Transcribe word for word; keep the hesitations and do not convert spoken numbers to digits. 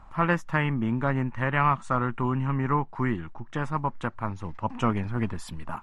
팔레스타인 민간인 대량 학살을 도운 혐의로 구일 국제사법재판소 법정에 서게 됐습니다.